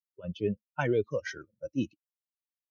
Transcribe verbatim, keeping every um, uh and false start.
冠军艾瑞克史隆的弟弟。